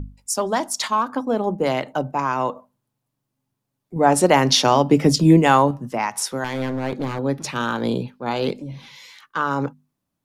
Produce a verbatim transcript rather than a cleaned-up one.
So let's talk a little bit about residential, because you know that's where I am right now with Tommy, right? Yeah. Um,